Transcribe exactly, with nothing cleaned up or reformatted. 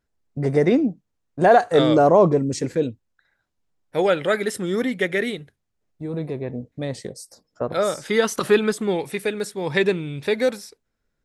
جاجارين. لا لا، اه، الراجل مش الفيلم. هو الراجل اسمه يوري جاجارين. يوري جاجارين، ماشي يا اسطى اه، خلاص. في يا اسطى فيلم اسمه في فيلم اسمه هيدن فيجرز.